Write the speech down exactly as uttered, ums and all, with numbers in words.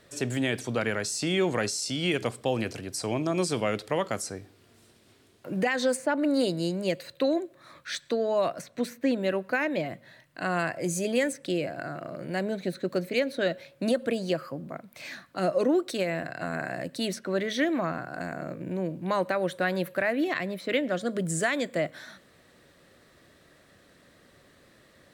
Обвиняют в ударе Россию. В России это вполне традиционно называют провокацией. Даже сомнений нет в том, что с пустыми руками Зеленский на Мюнхенскую конференцию не приехал бы. Руки киевского режима, ну, мало того, что они в крови, они все время должны быть заняты